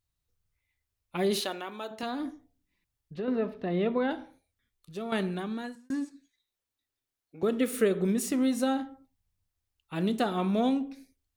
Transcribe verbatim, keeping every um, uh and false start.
Aisha Namata, Joseph Tayebwa, Joan Namazi, Godfrey Gumisiriza, Anita Among